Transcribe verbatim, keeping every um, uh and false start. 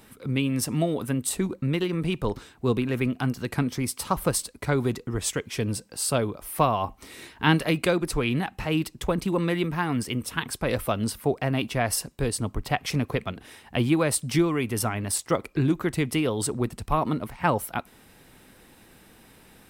means more than two million people will be living under the country's toughest COVID restrictions so far. And a go-between paid twenty-one million pounds in taxpayer funds for N H S personal protection equipment. A U S jewellery designer struck lucrative deals with the Department of Health at